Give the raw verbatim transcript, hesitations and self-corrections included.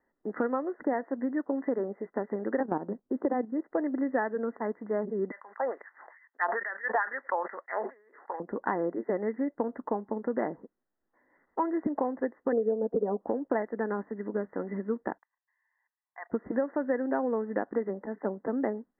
Informamos que essa videoconferência está sendo gravada e será disponibilizada no site de R I da companhia, w w w ponto r i ponto aeris energy ponto com ponto b r, onde se encontra disponível o material completo da nossa divulgação de resultados. É possível fazer um download da apresentação também